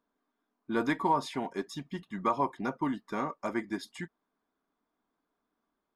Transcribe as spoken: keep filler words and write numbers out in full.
La décoration est typique du baroque napolitain avec des stucs.